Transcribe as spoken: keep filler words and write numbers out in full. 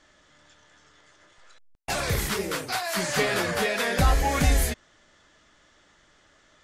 Si quieren, tienen la policía.